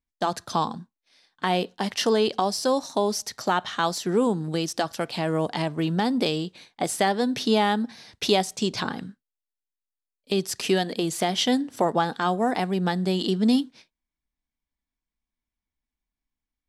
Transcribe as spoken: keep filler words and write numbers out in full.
dot com. I actually also host Clubhouse Room with Doctor Carol every Monday at seven p.m. P S T time. It's Q and A session for one hour every Monday evening.